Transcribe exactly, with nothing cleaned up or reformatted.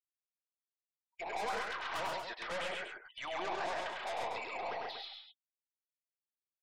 In order to find the treasure, you will have to follow these points.